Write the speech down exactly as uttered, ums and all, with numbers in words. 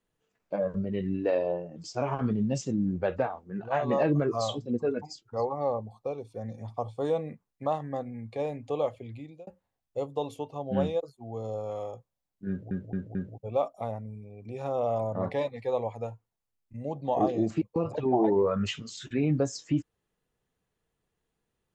آه، من ال آه، بصراحه من الناس البدعه، من لا أح- من لا اجمل لا، الاصوات اللي تقدر أم تسمعها. جوها مختلف يعني حرفيا، مهما كان طلع في الجيل ده هيفضل صوتها مم. مميز و... مم. و... مم. مم. ولا يعني ليها اه. مكانة كده لوحدها، مود و- معين، وفي مزاج برضه، معين. مش مصريين بس، في